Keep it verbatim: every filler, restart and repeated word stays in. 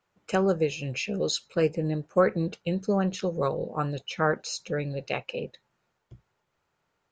Television shows played an important, influential role on the charts during the decade.